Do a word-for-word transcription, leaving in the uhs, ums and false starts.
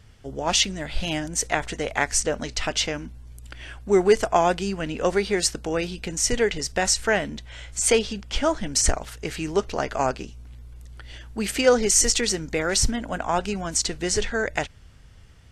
washing their hands after they accidentally touch him. We're with Augie when he overhears the boy he considered his best friend say he'd kill himself if he looked like Augie. We feel his sister's embarrassment when Augie wants to visit her at